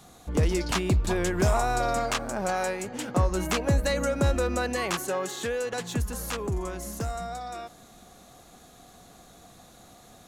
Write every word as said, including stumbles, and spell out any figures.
Yeah, you keep it right. All those demons, they remember my name. So should I choose the suicide?